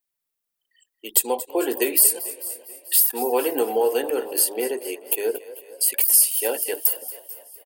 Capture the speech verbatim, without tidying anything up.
Yettmuqul deg-s s tmuɣli n umuḍin ur nezmir ad yekker seg tesga i t-yeṭṭfen.